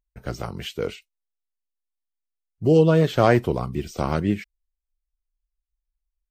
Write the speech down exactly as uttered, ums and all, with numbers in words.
kazanmıştır. Bu olaya şahit olan bir sahabi